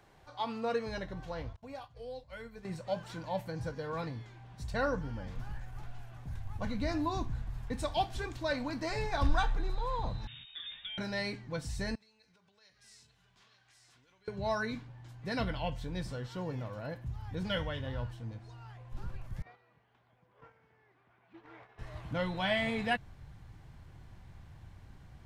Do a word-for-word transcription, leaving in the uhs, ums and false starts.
I'm not even going to complain. We are all over this option offense that they're running. It's terrible, man. Like, again, look. It's an option play. We're there. I'm wrapping him up. And eight, we're sending the blitz. A little bit worried. They're not going to option this, though. Surely not, right? There's no way they option this. No way. That